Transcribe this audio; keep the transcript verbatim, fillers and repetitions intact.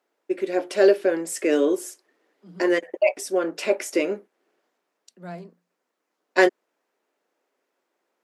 We could have telephone skills, mm-hmm. and then the next one texting. Right. And